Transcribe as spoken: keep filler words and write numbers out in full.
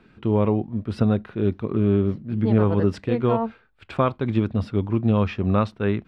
tuaru piosenek Zbigniewa Wodeckiego w czwartek, dziewiętnastego grudnia o osiemnastej